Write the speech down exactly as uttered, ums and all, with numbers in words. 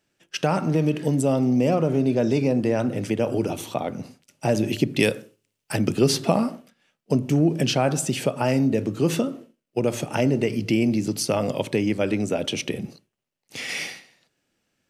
Starten wir mit unseren mehr oder weniger legendären Entweder-oder-Fragen. Also ich gebe dir ein Begriffspaar und du entscheidest dich für einen der Begriffe oder für eine der Ideen, die sozusagen auf der jeweiligen Seite stehen.